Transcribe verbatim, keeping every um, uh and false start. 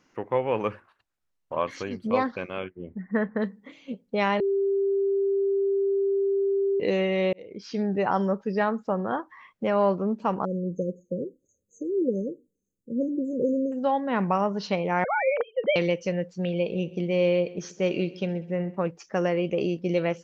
Çok havalı. Varsayımsal Ya senaryo. yani eee, şimdi anlatacağım sana. Ne olduğunu tam anlayacaksın. Şimdi hani bizim elimizde olmayan bazı şeyler devlet yönetimiyle ilgili, işte ülkemizin politikalarıyla ilgili vesaire